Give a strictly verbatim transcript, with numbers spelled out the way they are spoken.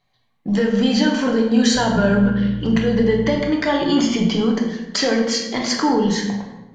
The vision for the new suburb included a technical institute, church and schools.